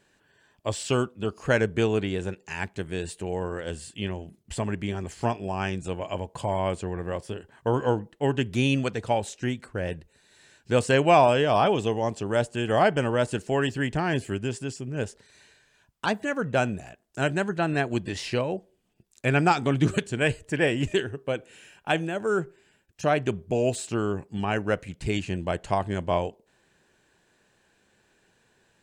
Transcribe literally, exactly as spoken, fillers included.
assert their credibility as an activist or as, you know, somebody being on the front lines of a, of a cause or whatever else, or, or, or to gain what they call street cred. They'll say, well, yeah, I was once arrested, or I've been arrested forty-three times for this, this, and this. I've never done that. And I've never done that with this show. And I'm not going to do it today, today either. But I've never tried to bolster my reputation by talking about